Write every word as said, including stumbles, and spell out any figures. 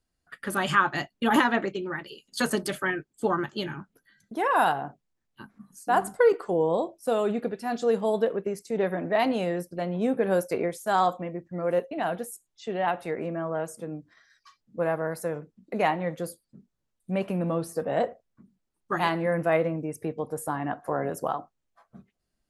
because I have it, you know, I have everything ready. It's just a different format, you know. Yeah. So that's pretty cool. So you could potentially hold it with these two different venues, but then you could host it yourself, maybe promote it, you know, just shoot it out to your email list and whatever. So again, you're just making the most of it. Right. And you're inviting these people to sign up for it as well.